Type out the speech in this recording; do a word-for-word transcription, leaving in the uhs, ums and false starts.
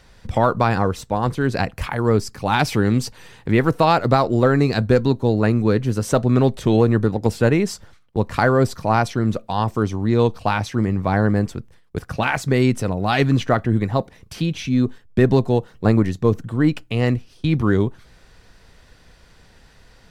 part by our sponsors at Kairos Classrooms. Have you ever thought about learning a biblical language as a supplemental tool in your biblical studies? Well, Kairos Classrooms offers real classroom environments with, with classmates and a live instructor who can help teach you biblical languages, both Greek and Hebrew.